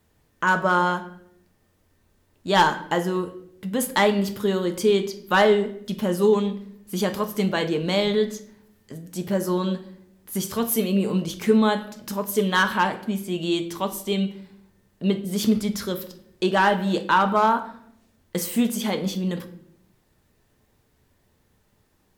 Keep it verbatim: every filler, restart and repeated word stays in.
Aber ja, also du bist eigentlich Priorität, weil die Person sich ja trotzdem bei dir meldet, die Person sich trotzdem irgendwie um dich kümmert, trotzdem nachhakt, wie es dir geht, trotzdem mit, sich mit dir trifft, egal wie, aber es fühlt sich halt nicht wie eine